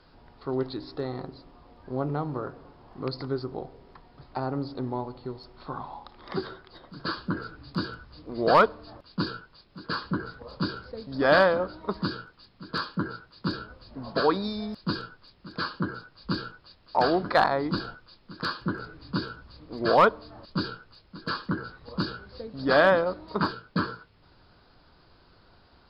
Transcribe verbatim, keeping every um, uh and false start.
for which it stands, one number, most divisible, with atoms and molecules for all. What? Yeah. Boy. Okay. What? Yeah.